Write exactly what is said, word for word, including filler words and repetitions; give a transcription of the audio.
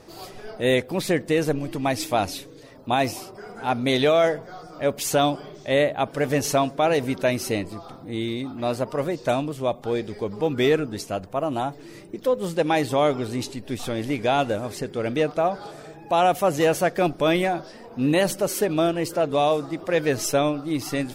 É, com certeza é muito mais fácil, mas a melhor opção é a prevenção para evitar incêndio. E nós aproveitamos o apoio do Corpo de Bombeiro do Estado do Paraná e todos os demais órgãos e instituições ligadas ao setor ambiental para fazer essa campanha nesta Semana Estadual de Prevenção de Incêndios